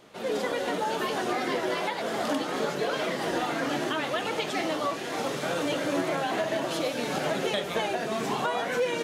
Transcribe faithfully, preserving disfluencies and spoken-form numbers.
All right, one more picture and then we'll make room for a shake.